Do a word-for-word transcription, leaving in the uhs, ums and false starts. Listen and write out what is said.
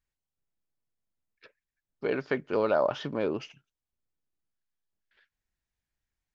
Perfecto, bravo, así me gusta.